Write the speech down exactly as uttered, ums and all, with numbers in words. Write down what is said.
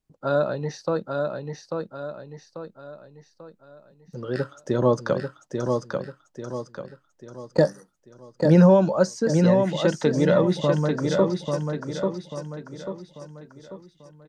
آه أينشتاين آه أينشتاين آه أينشتاين آه أينشتاين آه أينشتاين من غير اختيارات كم اختيارات كم اختيارات كم اختيارات كم مين هو مؤسس مين هو في شركة كبيرة أوي اسمها مايكروسوفت